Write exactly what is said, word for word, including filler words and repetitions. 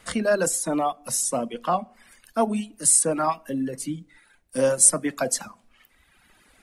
خلال السنة السابقة أو السنة التي سبقتها.